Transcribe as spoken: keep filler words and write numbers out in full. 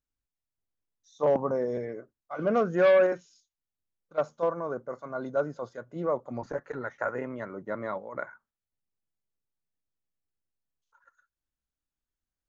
sobre, al menos yo es trastorno de personalidad disociativa o como sea que la academia lo llame ahora.